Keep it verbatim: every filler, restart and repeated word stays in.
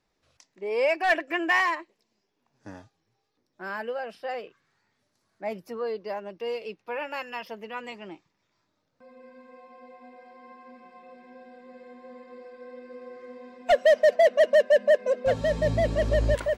വേഗം എടുക്കണ്ട. നാല് വർഷമായി മരിച്ചു പോയിട്ട്. എന്നിട്ട് ഇപ്പോഴാണ് അന്വേഷണത്തിന് വന്നേക്കണേ.